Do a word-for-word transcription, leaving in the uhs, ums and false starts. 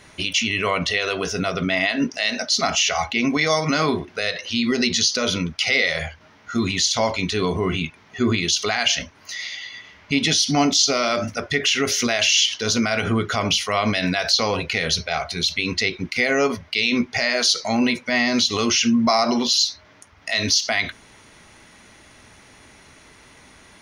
He cheated on Taylor with another man, and that's not shocking. We all know that he really just doesn't care who he's talking to or who he, who he is flashing. He just wants uh, a picture of flesh, doesn't matter who it comes from, and that's all he cares about, is being taken care of, Game Pass, OnlyFans, lotion bottles, and spank